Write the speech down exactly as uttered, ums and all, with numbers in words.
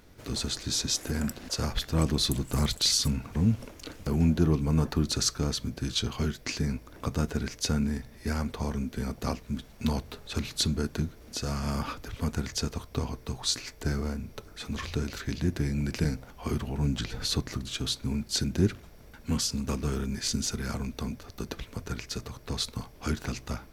Одоо социалист системд за Австрали улсуудад арчилсан үүн дээр бол манай төр засгаас мэдээж хоёр талын гадаад харилцааны яамт хоорондын одоо албан нот солилцсон байдаг. За дипломат харилцаа тогтоох одоо хүсэлтэй байна. Сонирхлоо илэрхийлээд энэ нэлээд хоёр гурван жил судлагдж явсны үндсэн дээр Монгол далайн хоёрын нэгэн сарын арван томд одоо дипломат харилцаа тогтоосноо хоёр талдаа